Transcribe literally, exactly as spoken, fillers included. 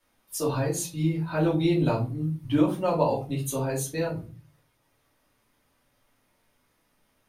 So heiß wie Halogenlampen, dürfen aber auch nicht so heiß werden.